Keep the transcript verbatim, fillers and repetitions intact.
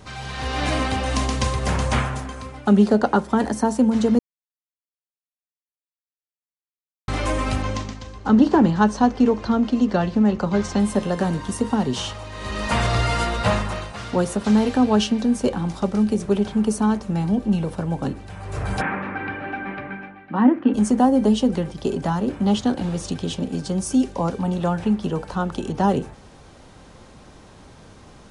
America का Afghan असासे मुंजमद। America में हादसा की रोकथाम के लिए गाड़ियों में अल्कोहल सेंसर लगाने की सिफारिश। वॉइस ऑफ अमेरिका वाशिंगटन से अहम खबरों के इस बुलेटिन के साथ मैं हूं नीलोफर मुगल। भारत के इंसदाद दहशतगर्दी के इदारे, नेशनल इन्वेस्टिगेशन एजेंसी और मनी लॉन्ड्रिंग की रोकथाम के इदारे